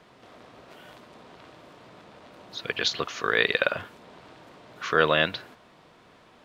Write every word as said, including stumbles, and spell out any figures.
So I just look for a uh, for a land.